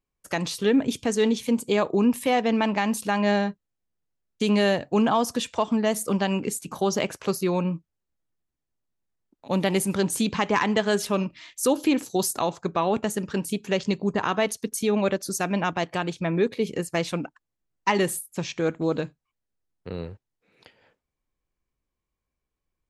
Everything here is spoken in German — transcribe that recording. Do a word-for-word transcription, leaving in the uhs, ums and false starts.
ganz schlimm. Ich persönlich finde es eher unfair, wenn man ganz lange Dinge unausgesprochen lässt und dann ist die große Explosion. Und dann ist im Prinzip, hat der andere schon so viel Frust aufgebaut, dass im Prinzip vielleicht eine gute Arbeitsbeziehung oder Zusammenarbeit gar nicht mehr möglich ist, weil schon alles zerstört wurde. Hm.